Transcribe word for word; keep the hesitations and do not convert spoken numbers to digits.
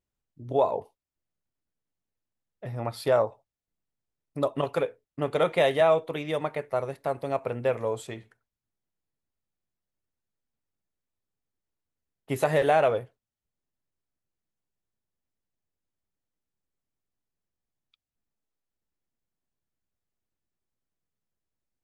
Wow, es demasiado. No, no, cre- no creo que haya otro idioma que tardes tanto en aprenderlo, ¿o sí? Quizás el árabe.